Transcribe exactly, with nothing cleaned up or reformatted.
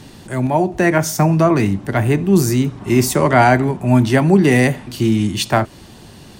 É uma alteração da lei para reduzir esse horário onde a mulher que está